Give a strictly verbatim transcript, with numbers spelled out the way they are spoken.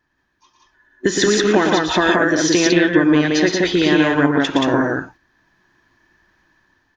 The suite forms part of the standard romantic piano repertoire.